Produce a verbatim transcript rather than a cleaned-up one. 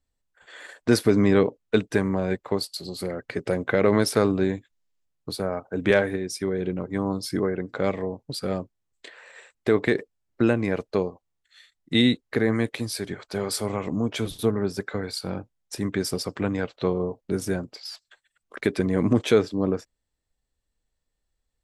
Después miro el tema de costos, o sea, qué tan caro me sale, o sea, el viaje, si voy a ir en avión, si voy a ir en carro, o sea, tengo que planear todo. Y créeme que en serio te vas a ahorrar muchos dolores de cabeza si empiezas a planear todo desde antes, porque he tenido muchas malas.